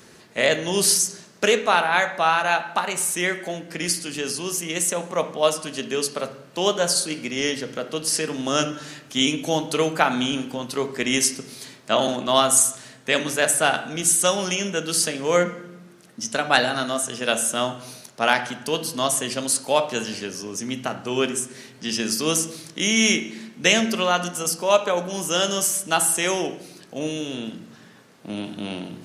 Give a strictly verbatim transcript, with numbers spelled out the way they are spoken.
é nos preparar para parecer com Cristo Jesus, e esse é o propósito de Deus para toda a sua igreja, para todo ser humano que encontrou o caminho, encontrou Cristo. Então nós temos essa missão linda do Senhor de trabalhar na nossa geração para que todos nós sejamos cópias de Jesus, imitadores de Jesus. E dentro lá do Desascope, há alguns anos nasceu um, um, um